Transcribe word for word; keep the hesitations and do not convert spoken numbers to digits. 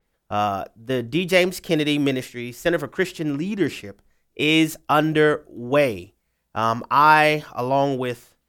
Uh, the D. James Kennedy Ministry Center for Christian Leadership is underway. Um, I, along with